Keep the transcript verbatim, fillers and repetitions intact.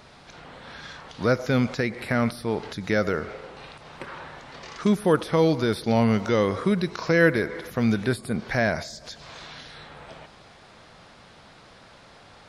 Let them take counsel together. Who foretold this long ago? Who declared it from the distant past?